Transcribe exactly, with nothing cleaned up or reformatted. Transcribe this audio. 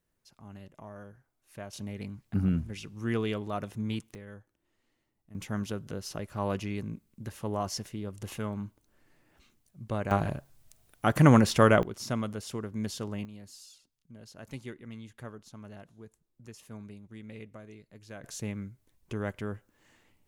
on it are fascinating. Mm-hmm. Um, there's really a lot of meat there in terms of the psychology and the philosophy of the film. But uh, I kind of want to start out with some of the sort of miscellaneousness. I think you're, I mean, you've covered some of that with this film being remade by the exact same director.